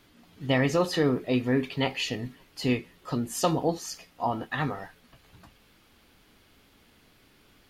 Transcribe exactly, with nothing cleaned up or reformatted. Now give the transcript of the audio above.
There is also a road connection to Komsomolsk on Amur.